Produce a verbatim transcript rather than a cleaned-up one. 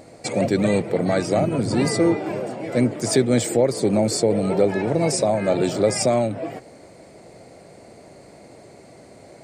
Continuo por mais anos, isso tem que ter sido um esforço não só no modelo de governação, na legislação,